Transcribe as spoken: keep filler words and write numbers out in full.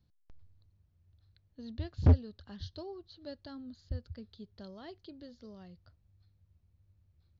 сбер салют а что у тебя там сет какие то лайки без like